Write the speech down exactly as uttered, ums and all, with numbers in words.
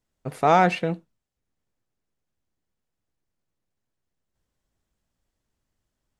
A faixa.